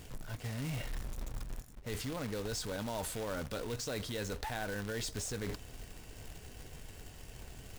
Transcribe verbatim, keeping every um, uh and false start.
Okay. Hey, if you want to go this way, I'm all for it, but it looks like he has a pattern, very specific.